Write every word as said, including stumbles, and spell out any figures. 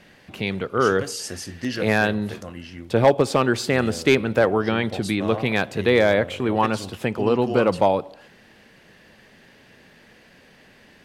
came to earth. And to help us understand the statement that we're going to be looking at today, I actually want us to think a little bit about